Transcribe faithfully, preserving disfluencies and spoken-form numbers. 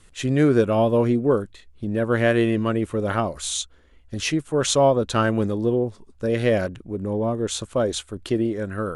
She knew that although he worked, he never had any money for the house, and she foresaw the time when the little they had would no longer suffice for Kitty and her.